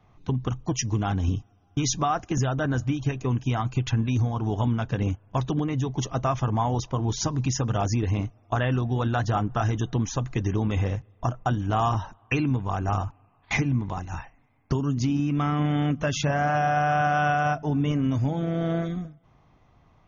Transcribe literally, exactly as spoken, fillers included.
तुम पर कुछ गुनाह नहीं। इस बात के ज्यादा नजदीक है कि उनकी आंखें ठंडी हों और वो गम न करें, और तुम उन्हें जो कुछ अता फरमाओ उस पर वो सब की सब राजी रहें। और ए लोगों, अल्लाह जानता है जो तुम सब के दिलों में है, और अल्लाह इल्म वाला हिल्म वाला है। तुरजी मन तशाउ मिनहुम,